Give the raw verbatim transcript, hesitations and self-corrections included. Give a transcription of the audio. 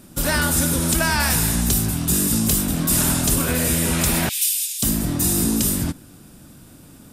Down to the flag.